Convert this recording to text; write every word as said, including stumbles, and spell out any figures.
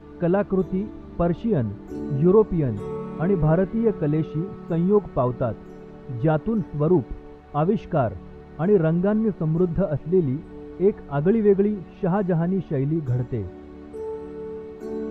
कलाकृती Persian, European आणि भारतीय कलेशी संयोग पावतात, ज्यातून स्वरूप, आविष्कार आणि रंगांनी समृद्ध असलेली एक आगळीवेगळी शहाजहानी शैली घडते.